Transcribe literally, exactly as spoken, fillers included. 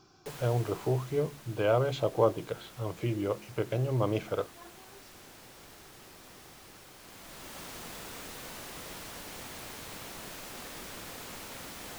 Es un refugio de aves acuáticas, anfibios y pequeños mamíferos.